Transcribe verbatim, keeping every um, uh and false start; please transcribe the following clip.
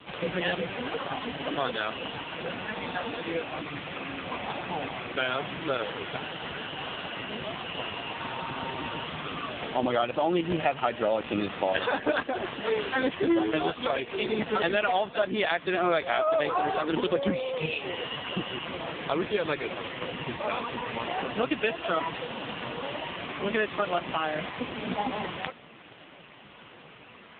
Come on now. Fast slow. Oh my god, if only he had hydraulics in his car. and, like, and then all of a sudden he accidentally like activates it or something. It was like, I wish he had like a... Look at this truck. Look at its front left tire.